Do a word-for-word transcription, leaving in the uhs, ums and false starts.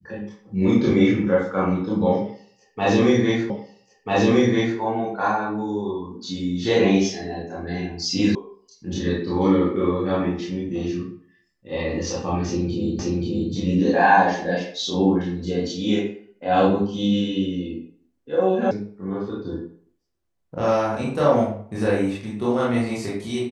muito mesmo, para ficar muito bom. Mas eu me vejo, mas eu me vejo como um cargo de gerência, né? Também um C I S O, um diretor, eu, eu realmente me vejo é, dessa forma assim, de, de, de liderar, ajudar as pessoas no dia a dia. É algo que eu realmente para o meu futuro. Ah, então, Isaías, pintou uma emergência aqui.